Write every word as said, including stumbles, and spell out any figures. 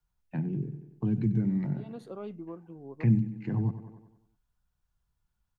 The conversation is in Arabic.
يعني قريب جدا. ليا ناس قرايبي برضو راحوا. كان هو